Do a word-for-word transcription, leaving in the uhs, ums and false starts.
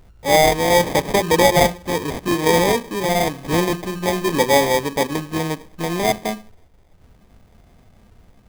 और सबसे बढ़िया बात तो इसकी ये है कि यहाँ ड्रोन इक्विपमेंट भी लगा हुआ है जो पब्लिक ड्रोन इक्विपमेंट नहीं आता